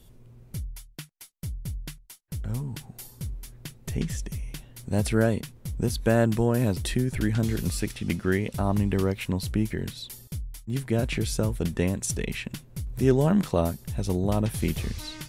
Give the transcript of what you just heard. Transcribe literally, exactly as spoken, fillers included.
Oh, tasty. That's right. This bad boy has two three hundred sixty degree omnidirectional speakers. You've got yourself a dance station. The alarm clock has a lot of features.